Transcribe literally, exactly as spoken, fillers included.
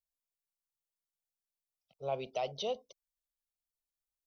L'habitatge té